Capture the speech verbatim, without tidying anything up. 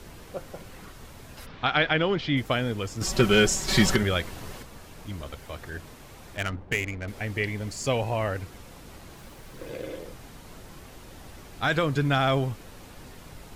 I, I know when she finally listens to this, she's gonna be like, you motherfucker. And I'm baiting them. I'm baiting them so hard. I don't deny